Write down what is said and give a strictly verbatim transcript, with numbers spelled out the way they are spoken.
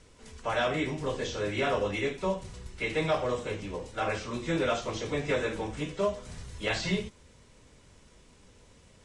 para abrir un proceso de diálogo directo que tenga por objetivo la resolución de las consecuencias del conflicto y así